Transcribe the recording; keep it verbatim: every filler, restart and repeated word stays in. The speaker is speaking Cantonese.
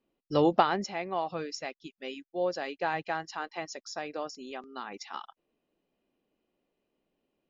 老闆請我去石硤尾窩仔街間餐廳食西多士飲奶茶